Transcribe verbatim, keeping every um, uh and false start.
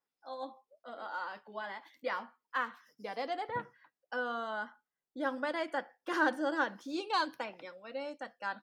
โอ้เออเออเออกลัวแล้วเดี๋ยวอ่ะเดี๋ยวได้ได้ได้เออยังไม่ได้จัดการสถานที่งานแต่งยังไม่ได้จัดการ